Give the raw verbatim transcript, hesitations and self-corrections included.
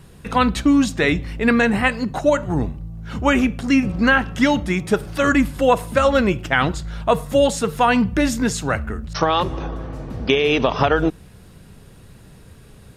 on Tuesday in a Manhattan courtroom, where he pleaded not guilty to thirty-four felony counts of falsifying business records. Trump gave one hundred